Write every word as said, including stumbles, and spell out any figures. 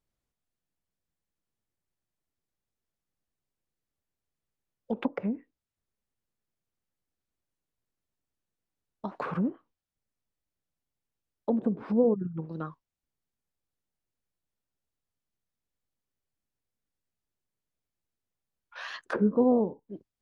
어떡해? 아, 그래? 엄청 부어오르는구나. 그거